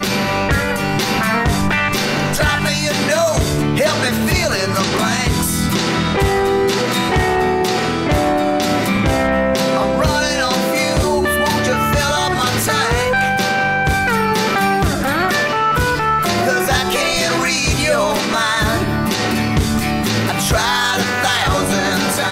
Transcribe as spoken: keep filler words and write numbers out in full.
Drop me a note, help me fill in the blanks. I'm running on fumes, won't you fill up my tank? 'Cause I can't read your mind. I tried a thousand times.